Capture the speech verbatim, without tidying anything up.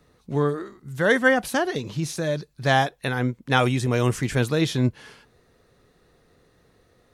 were very, very upsetting. He said that, and I'm now using my own free translation,